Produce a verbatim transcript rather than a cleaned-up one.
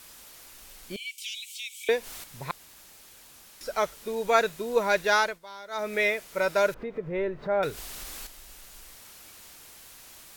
ई चलचित्र बाईस अक्टूबर दू हजार बारह में प्रदर्शित भेल छल।